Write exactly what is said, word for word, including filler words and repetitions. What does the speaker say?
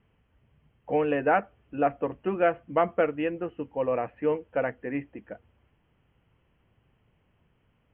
Con la edad, las tortugas van perdiendo su coloración característica.